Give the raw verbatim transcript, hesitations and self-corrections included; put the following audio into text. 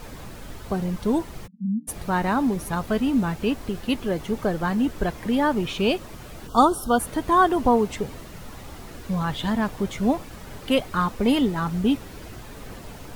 પરંતુ દ્વારા મુસાફરી માટે ટિકિટ રજૂ કરવાની પ્રક્રિયા વિશે અસ્વસ્થતા અનુભવું છું. હું આશા રાખું છું કે આપણે લાંબી